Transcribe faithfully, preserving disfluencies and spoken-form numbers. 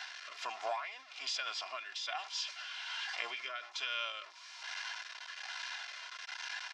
from Brian. He sent us one hundred saps. And we got uh,